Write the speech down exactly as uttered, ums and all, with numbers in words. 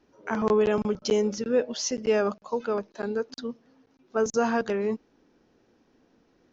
Ahobera mugenzi we usigaye abakobwa batandatu bazahagararira